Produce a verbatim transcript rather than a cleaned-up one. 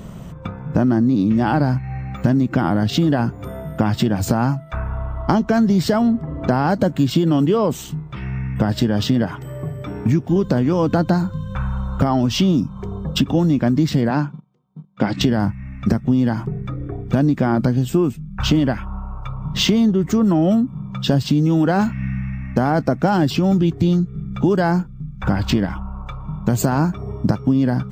tana ni ña'ra tani ka'ra xinra kachira sa ankandishaun tata kishino Dios kachira xinra yukuta yo tata kaoshin chikuni kandishera kachira dakuira tani kata Jesús xinra shindu chunon shashinyura tata ka shun bitin kura kachira tasa dakuira